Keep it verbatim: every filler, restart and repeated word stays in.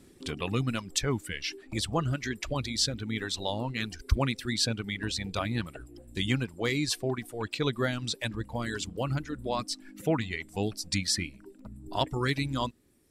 An aluminum towfish is one hundred twenty centimeters long and twenty-three centimeters in diameter. The unit weighs forty-four kilograms and requires one hundred watts, forty-eight volts D C. Operating on